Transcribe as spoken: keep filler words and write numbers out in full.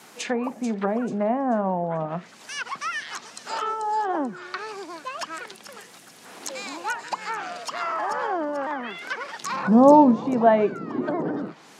Tracy right now. Ah. No, she like